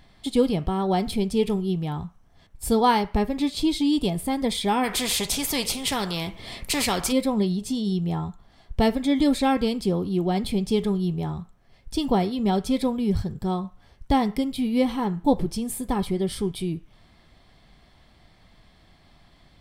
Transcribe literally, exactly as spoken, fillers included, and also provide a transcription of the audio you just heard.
百分之九点八 完全接种疫苗。此外 百分之七十一点三 的十二至十七岁青少年至少接种了一剂疫苗， 百分之六十二点九 已完全接种疫苗。尽管疫苗接种率很高，但根据约翰霍普金斯大学的数据，